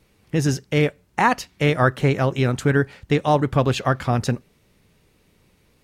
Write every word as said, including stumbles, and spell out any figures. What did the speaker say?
This is a, at A R K L E on Twitter. They all republish our content